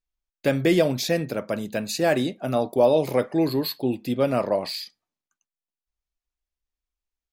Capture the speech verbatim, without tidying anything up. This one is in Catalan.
També hi ha un centre penitenciari en el qual els reclusos cultiven arròs.